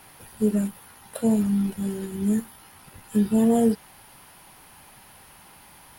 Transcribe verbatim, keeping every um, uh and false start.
Irakangaranya impala